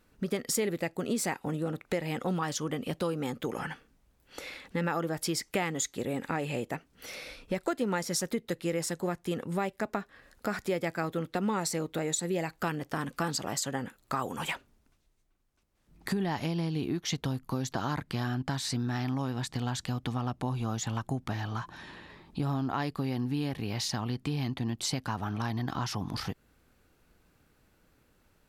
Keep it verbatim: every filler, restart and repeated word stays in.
Miten selvitä, kun isä on juonut perheen omaisuuden ja toimeentulon? Nämä olivat siis käännöskirjojen aiheita. Ja kotimaisessa tyttökirjassa kuvattiin vaikkapa kahtia jakautunutta maaseutua, jossa vielä kannetaan kansalaissodan kaunoja. Kylä eleli yksitoikkoista arkeaan Tassinmäen loivasti laskeutuvalla pohjoisella kupeella, johon aikojen vieriessä oli tihentynyt sekavanlainen asumus.